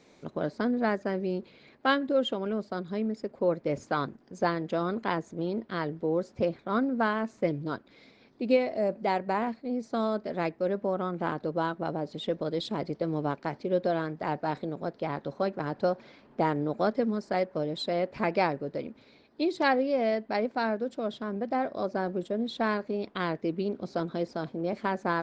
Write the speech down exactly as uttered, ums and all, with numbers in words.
خراسان رضوی و همینطور شامل استان‌هایی مثل کردستان، زنجان، قزوین، البرز، تهران و سمنان. دیگه در برخی ساعات رگبار باران، رعد و برق و وزش باد شدید موقتی رو دارن. در برخی نقاط گرد و خاک و حتی در نقاط مستعد بارش تگرگ داریم. این شرایط برای فردا چهارشنبه در آذربایجان شرقی، اردبیل، استان‌های ساحلی خزر،